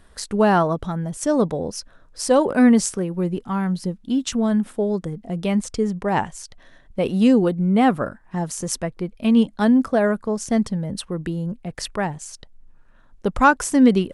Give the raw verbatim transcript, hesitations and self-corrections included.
dwell upon the syllables, so earnestly were the arms of each one folded against his breast, that you would never have suspected any unclerical sentiments were being expressed. The proximity